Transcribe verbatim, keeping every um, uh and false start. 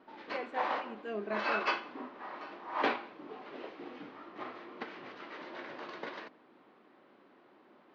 Y él se hace amiguito de un ratón.